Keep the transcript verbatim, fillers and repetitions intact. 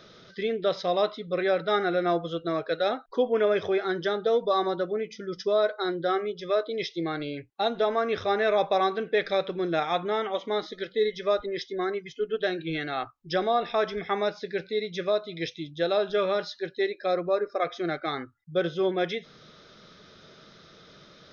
ترین دەسەڵاتی بڕیاردانە لە ناو بزوتنەوەکەدا کۆبوونەوەی خۆی ئەنجامدا و بە ئامادەبوونی چل و چوار ئەندامی جڤاتی نیشتیمانی. ئەندامانی خانەی ڕاپەڕاندن پێک هاتبوون لە عەدنان عوسمان سکرتێری جڤاتی نیشتیمانی بیست و دوو دەنگی هێنا، جەمال حاجی محەممەد سکرتێری جڤاتی گشتی، جەلال جەوهەر سکرتێری کاروبار و فراکسیۆنەکان، بەرزۆ مەجید